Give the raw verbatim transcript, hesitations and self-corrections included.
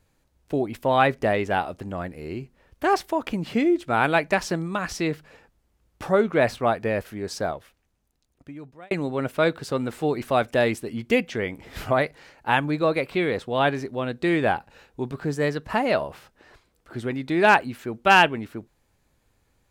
forty-five days out of the ninety. That's fucking huge, man. Like, that's a massive progress right there for yourself. But your brain will want to focus on the forty-five days that you did drink, right? And we got to get curious. Why does it want to do that? Well, because there's a payoff. Because when you do that, you feel bad. When you feel